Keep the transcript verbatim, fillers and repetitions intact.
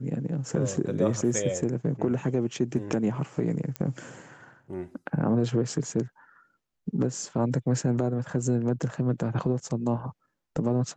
يعني اه سلاسل دي سلسلة فاهم، كل حاجة بتشد التانية حرفيا يعني فاهم. عملها شبه السلسلة. بس فعندك مثلا بعد ما تخزن المادة الخام انت هتاخدها تصنعها، طب بعد ما